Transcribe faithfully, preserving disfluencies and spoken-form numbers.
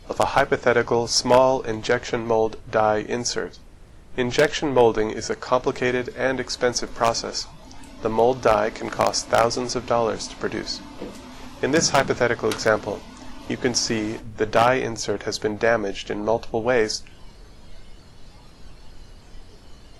of a hypothetical small injection mold die insert. Injection molding is a complicated and expensive process. The mold die can cost thousands of dollars to produce. In this hypothetical example, you can see the die insert has been damaged in multiple ways.